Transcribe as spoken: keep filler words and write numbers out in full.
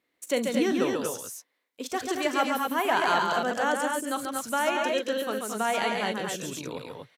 Was ist denn hier los? Ich dachte, ich dachte wir, wir haben Feierabend, aber da sitzen noch zwei Drittel von zweieinhalb im Studio.